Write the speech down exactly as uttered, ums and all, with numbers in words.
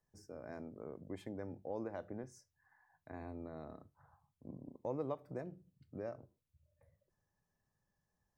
and uh, wishing them all the happiness and uh, all the love to them. Yeah.